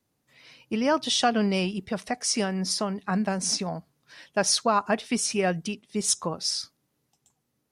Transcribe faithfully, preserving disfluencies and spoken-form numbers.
Hilaire de Chardonnet y perfectionne son invention, la soie artificielle dite viscose.